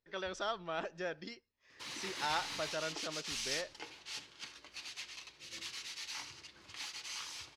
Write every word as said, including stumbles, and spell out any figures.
circle yang sama. Jadi si A pacaran sama si B.